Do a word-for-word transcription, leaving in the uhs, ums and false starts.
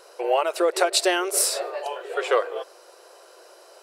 Want to throw touchdowns? For sure.